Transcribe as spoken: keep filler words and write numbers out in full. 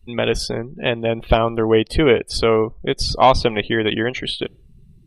in medicine and then found their way to it. So it's awesome to hear that you're interested.